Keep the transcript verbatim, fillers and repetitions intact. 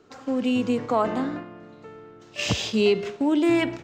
পুরীর কণা সে ভুলে